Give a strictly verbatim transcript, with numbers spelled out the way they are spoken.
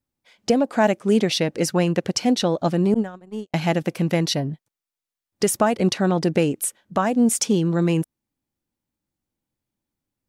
Democratic leadership is weighing the potential of a new nominee ahead of the convention. Despite internal debates, Biden's team remains